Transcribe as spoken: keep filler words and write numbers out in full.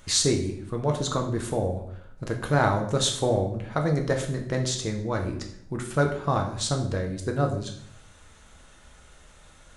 We see, from what has gone before, that a cloud thus formed, having a definite density and weight, would float higher some days than others.